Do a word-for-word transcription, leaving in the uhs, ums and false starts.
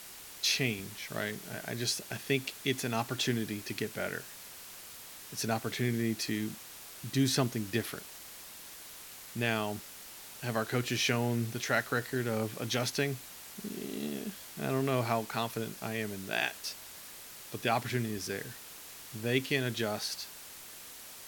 change, right? I, I just, I think it's an opportunity to get better. It's an opportunity to do something different. Now, have our coaches shown the track record of adjusting? Eh, I don't know how confident I am in that, but the opportunity is there. They can adjust